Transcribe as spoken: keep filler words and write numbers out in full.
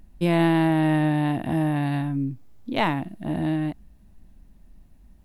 Je, uh, ja... Uh,